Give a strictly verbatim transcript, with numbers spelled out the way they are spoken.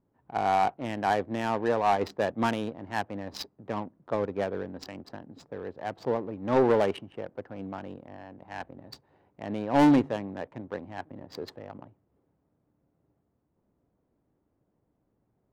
Uh, and I've now realized that money and happiness don't go together in the same sentence. There is absolutely no relationship between money and happiness. And the only thing that can bring happiness is family.